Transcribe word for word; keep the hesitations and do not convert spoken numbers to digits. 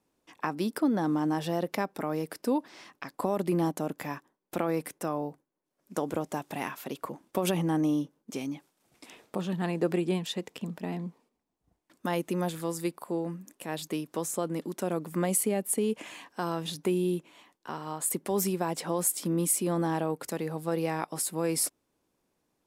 a výkonná manažérka projektu a koordinátorka projektov Dobrota pre Afriku. Požehnaný deň. Požehnaný dobrý deň všetkým prajem. Maj, ty máš vo zvyku každý posledný utorok v mesiaci vždy si pozývať hostí misionárov, ktorí hovoria o svojej